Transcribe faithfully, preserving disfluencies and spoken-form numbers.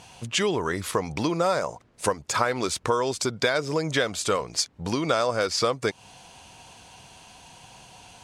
Jewelry from Blue Nile. From timeless pearls to dazzling gemstones, Blue Nile has something.